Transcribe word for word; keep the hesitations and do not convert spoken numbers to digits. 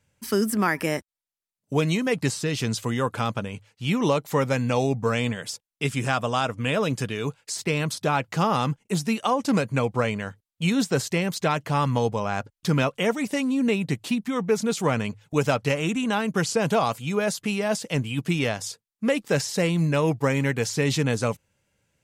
Foods Market. When you make decisions for your company, you look for the no-brainers. If you have a lot of mailing to do, Stamps dot com is the ultimate no-brainer. Use the Stamps dot com mobile app to mail everything you need to keep your business running with up to eighty-nine percent off U S P S and U P S. Make the same no-brainer decision as over